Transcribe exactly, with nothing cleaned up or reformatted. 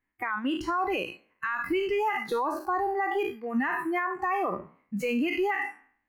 ᱠᱟᱹᱢᱤ ᱴᱷᱟᱶ ᱨᱮ ᱟᱠᱷᱨᱤᱧ ᱨᱮᱭᱟᱜ ᱡᱚᱥ ᱯᱟᱨᱚᱢ ᱞᱟᱹᱜᱤᱫ ᱵᱳᱱᱟᱥ ᱧᱟᱢ ᱛᱟᱭᱚᱢ ᱡᱮᱜᱮᱫ ᱨᱮᱭᱟᱜ